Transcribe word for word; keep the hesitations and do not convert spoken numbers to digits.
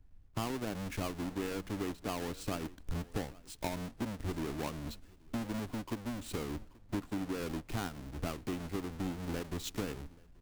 How then shall we dare to waste our sight and thoughts on inferior ones, even if we could do so, which we rarely can without danger of being led astray?